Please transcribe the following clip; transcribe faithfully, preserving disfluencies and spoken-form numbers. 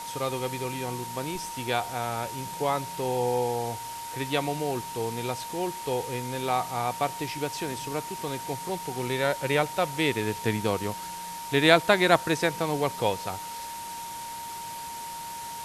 Assessorato Capitolino all'urbanistica, eh, in quanto crediamo molto nell'ascolto e nella partecipazione e soprattutto nel confronto con le realtà vere del territorio, le realtà che rappresentano qualcosa.